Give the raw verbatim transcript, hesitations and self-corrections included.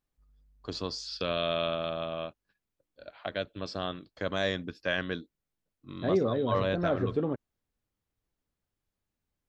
قصص، آه، حاجات مثلا كمائن بتتعمل، مثلا ايوه ايوه، مرة شفت هي انا تعمل شفت له.